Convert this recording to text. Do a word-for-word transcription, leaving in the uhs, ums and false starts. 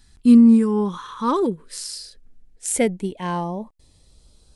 "In your house," said the Owl.